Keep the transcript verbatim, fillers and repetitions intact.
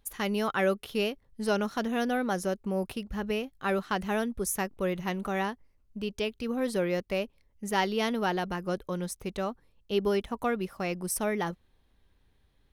স্থানীয় আৰক্ষীয়ে জনসাধাৰণৰ মাজত মৌখিকভাৱে আৰু সাধাৰণ পোছাক পৰিধান কৰা ডিটেক্টিভৰ জৰিয়তে জালিয়ানৱালা বাগত অনুষ্ঠিত এই বৈঠকৰ বিষয়ে গোচৰ লাভ